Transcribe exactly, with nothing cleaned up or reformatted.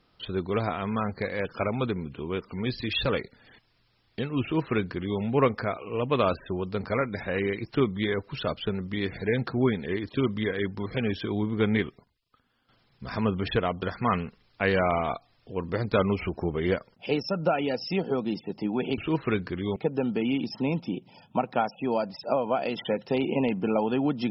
sida golaha ammaanka ee qaramada midoobay khamiistii shalay in uu soo farageliyo muranka labadaasi waddan kala dhexeeya Itoobiya ee ku saabsan biyo xireenka weyn ee Itoobiya ay buuxinayso webiga Niil. Maxamed Bashir Cabdiraxmaan ayaa warbixinta noo soo koobaya. Xiisadda ayaa sii xoogaysatay wixii soo farageliyo ka dambeeyay Isniintii markaasi oo Addis Ababa ay sheegtay inay bilowday wajiga